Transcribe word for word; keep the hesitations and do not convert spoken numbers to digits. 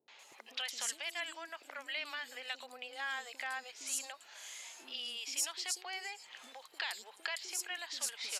resolver algunos problemas de la comunidad, de cada vecino, y si no se puede, buscar, buscar siempre la solución.